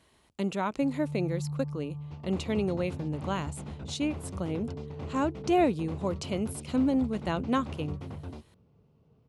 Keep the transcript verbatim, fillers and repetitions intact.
And dropping her fingers quickly and turning away from the glass, she exclaimed, "How dare you, Hortense, come in without knocking?"